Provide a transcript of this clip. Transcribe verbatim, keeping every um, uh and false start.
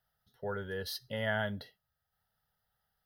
support of this. And